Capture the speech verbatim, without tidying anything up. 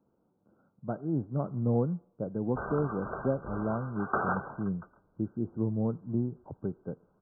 But it is not known that the workers were dragged along with the machine, which is remotely operated.